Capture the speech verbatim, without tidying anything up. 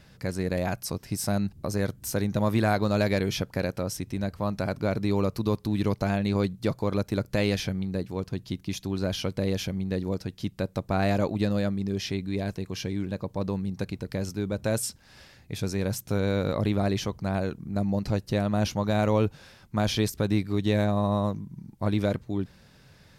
kezére játszott, hiszen azért szerintem a világon a legerősebb kerete a Citynek van, tehát Guardiola tudott úgy rotálni, hogy gyakorlatilag teljesen mindegy volt, hogy kit kis túlzással, teljesen mindegy volt, hogy kit tett a pályára, ugyanolyan minőségű játékosai ülnek a padon, mint akit a kezdőbe tesz, és azért ezt a riválisoknál nem mondhatja el más magáról. Másrészt pedig ugye a, a Liverpool